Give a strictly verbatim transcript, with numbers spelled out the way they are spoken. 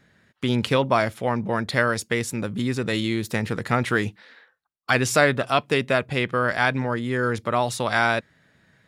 being killed by a foreign-born terrorist based on the visa they used to enter the country. I decided to update that paper, add more years, but also add